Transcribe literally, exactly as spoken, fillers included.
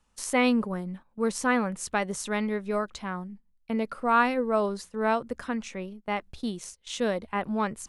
sanguine, were silenced by the surrender of Yorktown, and a cry arose throughout the country that peace should at once